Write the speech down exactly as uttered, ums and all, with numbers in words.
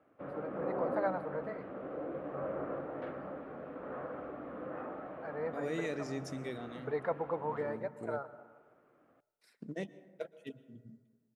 सूरत में कौन सा गाना सुन रहे थे? अरे वही अरिजीत सिंह के गाने। ब्रेकअप बुकअप हो गया है क्या? नहीं